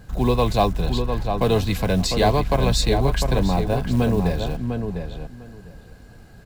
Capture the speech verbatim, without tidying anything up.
color dels altres, però es diferenciava per la seva extremada menudesa.